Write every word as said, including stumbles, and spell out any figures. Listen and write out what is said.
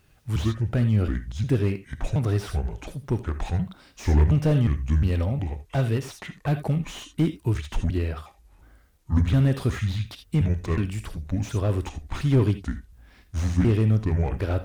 Vous accompagnerez, guiderez et prendrez soin d'un troupeau caprin sur la montagne de Mialandre, à Vesques, à Comps et aux Vitrouillères. Le bien-être physique et mental du troupeau sera votre priorité. Vous verrez notamment à gratter